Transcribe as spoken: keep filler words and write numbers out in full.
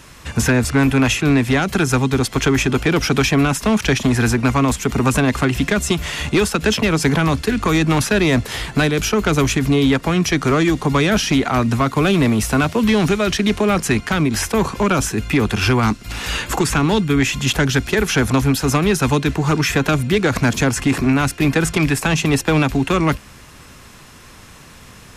Ze względu na silny wiatr zawody rozpoczęły się dopiero przed osiemnastą. Wcześniej zrezygnowano z przeprowadzenia kwalifikacji i ostatecznie rozegrano tylko jedną serię. Najlepszy okazał się w niej Japończyk Ryu Kobayashi, a dwa kolejne miejsca na podium wywalczyli Polacy Kamil Stoch oraz Piotr Żyła. W Kusamo odbyły się dziś także pierwsze w nowym sezonie zawody Pucharu Świata w biegach narciarskich. Na sprinterskim dystansie niespełna półtora